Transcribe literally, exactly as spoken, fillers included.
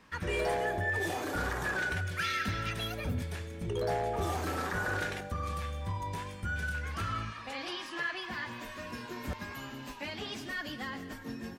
Feliz Navidad. Feliz Navidad.